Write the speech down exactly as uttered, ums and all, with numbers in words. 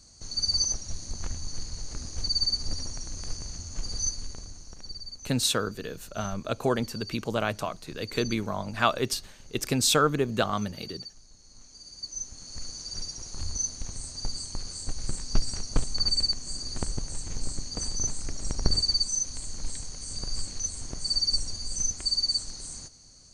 Conservative, um, according to the people that I talk to. They could be wrong. How it's it's conservative dominated.